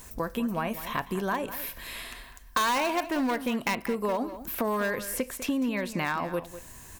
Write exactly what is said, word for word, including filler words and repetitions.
working wife, happy life. I have been working at Google for sixteen years now, which